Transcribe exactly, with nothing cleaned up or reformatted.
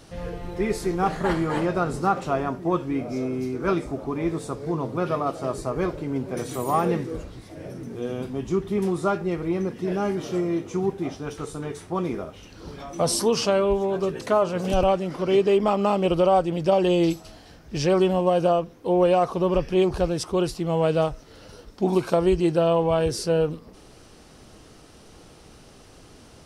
Ti si napravio jedan značajan podvig i veliku koridu sa puno gledalaca, sa velikim interesovanjem. Međutim, u zadnje vrijeme ti najviše ćutiš, nešto se ne eksponiraš. Pa slušaj, ovo da kažem, ja radim koride, imam namjeru da radim i dalje i želim ovaj, da ovo je jako dobra prilika da iskoristim ovaj, da publika vidi da ovaj, se